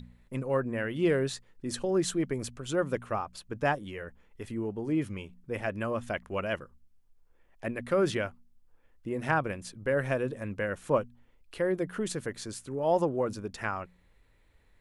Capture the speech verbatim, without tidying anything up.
In ordinary years, these holy sweepings preserve the crops, but that year, if you will believe me, they had no effect whatever. At Nicosia, the inhabitants, bareheaded and barefoot, carried the crucifixes through all the wards of the town